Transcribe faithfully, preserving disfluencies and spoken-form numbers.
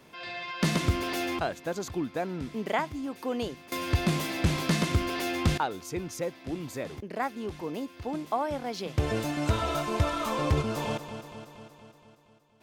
Estàs escoltant Ràdio Cunit. Al cent set punt zero. ràdio cunit punt org.